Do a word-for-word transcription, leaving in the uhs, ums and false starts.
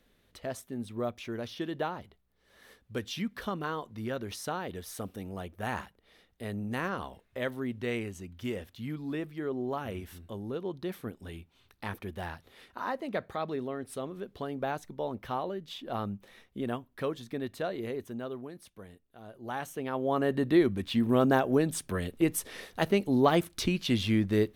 intestines ruptured. I should have died. But you come out the other side of something like that, and now every day is a gift. You live your life mm-hmm. a little differently after that. I think I probably learned some of it playing basketball in college. Um, you know, coach is going to tell you, hey, it's another wind sprint. Uh, last thing I wanted to do, but you run that wind sprint. It's, I think life teaches you that